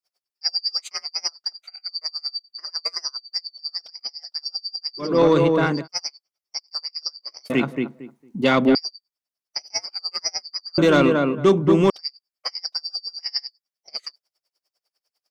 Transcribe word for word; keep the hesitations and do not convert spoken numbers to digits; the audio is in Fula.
Waɗowo hitande Afrique jaabo diral dogdu